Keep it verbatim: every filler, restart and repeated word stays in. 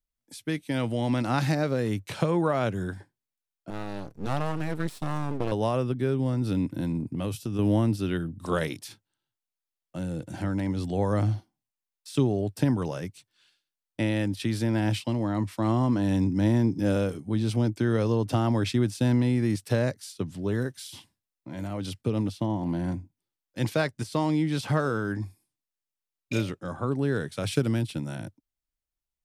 speaking of woman, I have a co-writer, uh, not on every song, but a lot of the good ones and, and most of the ones that are great. Uh, her name is Laura Sewell Timberlake, and she's in Ashland, where I'm from. And man, uh, we just went through a little time where she would send me these texts of lyrics, and I would just put them to song, man. In fact, the song you just heard, those are her lyrics. I should have mentioned that.